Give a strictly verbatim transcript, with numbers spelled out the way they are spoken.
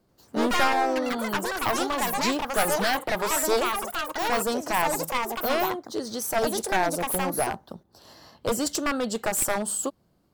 Então, algumas dicas, né, para você fazer em casa, antes de sair de casa com o gato. Existe uma medicação super